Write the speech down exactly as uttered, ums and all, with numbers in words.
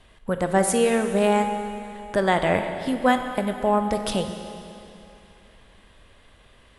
When the vizier read the letter, he went and informed the king.